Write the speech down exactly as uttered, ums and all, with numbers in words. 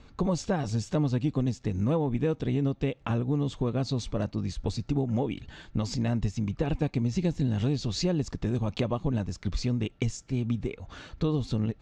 ¿Cómo estás? Estamos aquí con este nuevo video trayéndote algunos juegazos para tu dispositivo móvil. No sin antes invitarte a que me sigas en las redes sociales que te dejo aquí abajo en la descripción de este video. Todos son